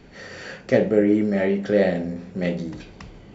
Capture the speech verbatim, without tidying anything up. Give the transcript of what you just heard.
Cadbury Marie Claire and Maggi